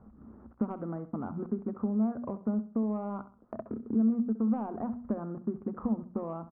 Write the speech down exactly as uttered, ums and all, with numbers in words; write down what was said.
så hade man ju sådana musiklektioner. Och sen så, jag minns det så väl, efter en musiklektion så